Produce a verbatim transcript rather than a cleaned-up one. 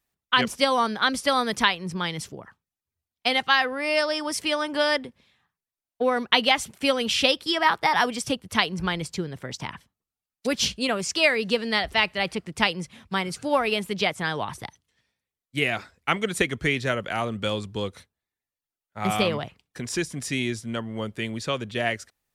I'm yep. still on I'm still on the Titans minus four. And if I really was feeling good, or I guess feeling shaky about that, I would just take the Titans minus two in the first half. Which, you know, is scary given that fact that I took the Titans minus four against the Jets and I lost that. Yeah. I'm going to take a page out of Alan Bell's book. Um, and stay away. Consistency is the number one thing. We saw the Jags